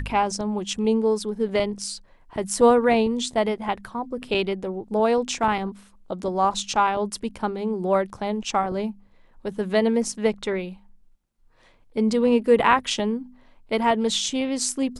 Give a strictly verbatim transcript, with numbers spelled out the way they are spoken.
chasm which mingles with events, had so arranged that it had complicated the loyal triumph of the lost child's becoming Lord Clancharlie with a venomous victory. In doing a good action, it had mischievously